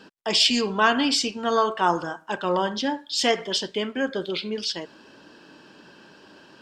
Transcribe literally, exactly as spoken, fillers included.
Així ho mana i signa l'alcalde, a Calonge, set de setembre de dos mil set.